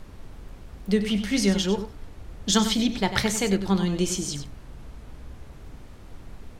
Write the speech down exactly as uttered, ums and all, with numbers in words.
Depuis plusieurs jours, Jean-Philippe la pressait de prendre une décision.